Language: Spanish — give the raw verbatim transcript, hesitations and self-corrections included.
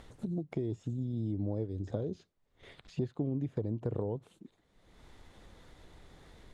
Como que sí mueven, ¿sabes? Sí es como un diferente rock.